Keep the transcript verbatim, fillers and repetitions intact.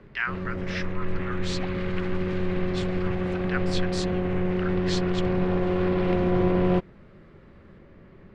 down by the shore of the North Sea. This will prove the depths at sea will hardly sinister.